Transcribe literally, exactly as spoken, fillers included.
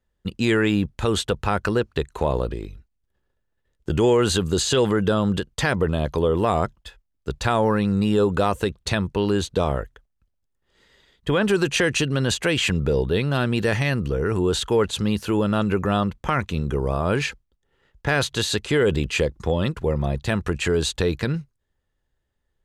an eerie post-apocalyptic quality. The doors of the silver-domed tabernacle are locked. The towering neo-Gothic temple is dark. To enter the church administration building, I meet a handler who escorts me through an underground parking garage, past a security checkpoint where my temperature is taken.